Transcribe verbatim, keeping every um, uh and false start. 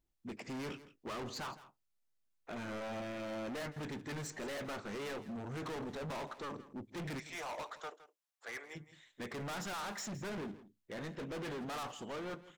بكتير واوسع. آه لعبة التنس كلعبة فهي مرهقة ومتعبة أكتر وبتجري فيها أكتر، فاهمني؟ لكن مثلا عكس البادل، يعني أنت البادل الملعب صغير